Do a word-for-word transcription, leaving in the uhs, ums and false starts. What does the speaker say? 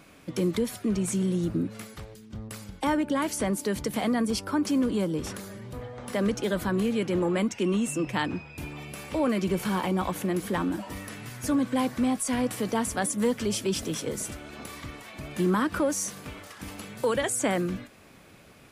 mit den Düften, die Sie lieben. Airwick LifeSense Düfte verändern sich kontinuierlich, damit Ihre Familie den Moment genießen kann, ohne die Gefahr einer offenen Flamme. Somit bleibt mehr Zeit für das, was wirklich wichtig ist. Wie Markus oder Sam.